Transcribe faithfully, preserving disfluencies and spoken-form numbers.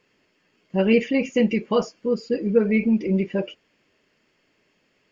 Tariflich sind die Postbusse überwiegend in die Verkehrsverbünde